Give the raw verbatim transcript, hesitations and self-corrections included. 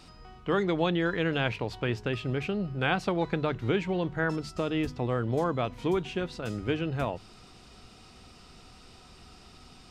During the one-year International Space Station mission, NASA will conduct visual impairment studies to learn more about fluid shifts and vision health.